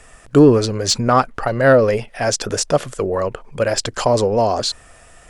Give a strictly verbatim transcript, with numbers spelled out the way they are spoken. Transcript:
Dualism is not primarily as to the stuff of the world, but as to causal laws.